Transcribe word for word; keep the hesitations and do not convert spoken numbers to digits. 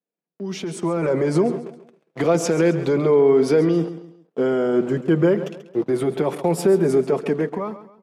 ou chez soi à la maison, grâce à l'aide de nos amis euh, du Québec, donc des auteurs français, des auteurs québécois.